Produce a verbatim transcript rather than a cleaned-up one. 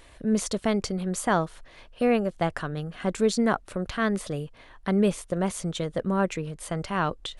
Mister Fenton himself, hearing of their coming, had ridden up from Tansley, and missed the messenger that Marjorie had sent out,